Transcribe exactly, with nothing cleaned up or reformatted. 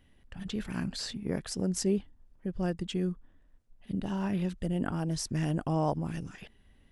Twenty francs, your excellency, replied the Jew, and I have been an honest man all my life.